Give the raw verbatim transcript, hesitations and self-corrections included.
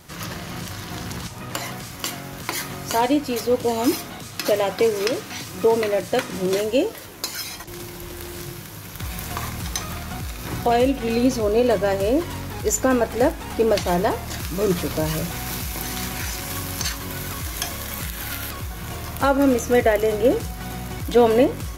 सारी चीज़ों को हम चलाते हुए दो मिनट तक भूनेंगे। ऑयल रिलीज होने लगा है, इसका मतलब कि मसाला भुन चुका है। अब हम इसमें डालेंगे जो हमने